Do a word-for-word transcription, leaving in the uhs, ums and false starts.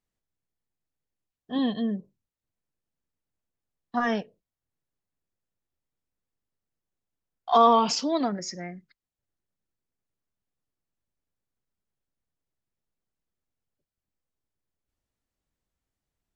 うんうん。はい。ああ、そうなんですね。